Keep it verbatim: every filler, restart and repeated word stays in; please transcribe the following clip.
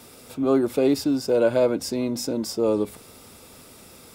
familiar faces that I haven't seen since uh, the